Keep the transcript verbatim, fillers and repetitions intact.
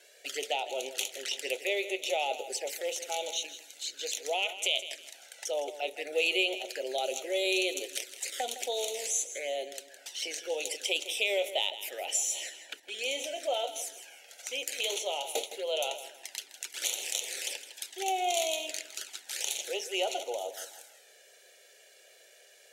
We did that one, and she did a very good job. It was her first time, and she, she just rocked it. So I've been waiting. I've got a lot of gray and the temples, and she's going to take care of that for us. These are the gloves. See, it peels off. Peel it off. Yay! Where's the other glove?